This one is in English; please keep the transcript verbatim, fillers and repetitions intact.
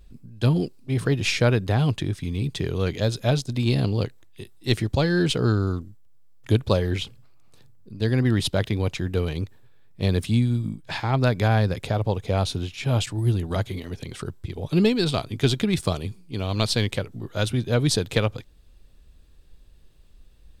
don't be afraid to shut it down too if you need to. Like as as the D M, look, if your players are good players, they're going to be respecting what you're doing. And if you have that guy, that Catapult of Chaos that is just really wrecking everything for people, and maybe it's not, because it could be funny. You know, I'm not saying, as we as we said, Catapult